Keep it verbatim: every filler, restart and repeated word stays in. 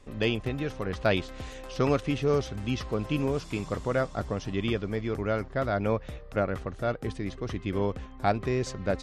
de incendios forestais. Son os fixos discontinuos que incorpora a Consellería do Medio Rural cada ano para reforzar este dispositivo antes da